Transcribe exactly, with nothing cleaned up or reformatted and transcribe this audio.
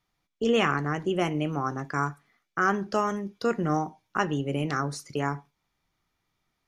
Ileana divenne monaca, Anton tornò a vivere in Austria.